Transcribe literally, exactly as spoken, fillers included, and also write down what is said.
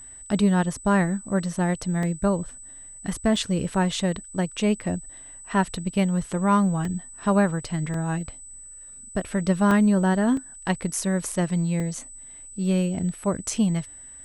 I do not aspire or desire to marry both, especially if I should, like Jacob, have to begin with the wrong one, however tender-eyed. But for divine Yoletta, I could serve seven years, yea, and fourteen if